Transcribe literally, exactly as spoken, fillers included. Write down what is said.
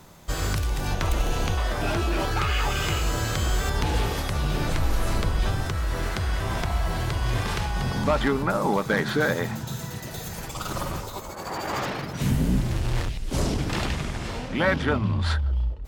But you know what they say. Legends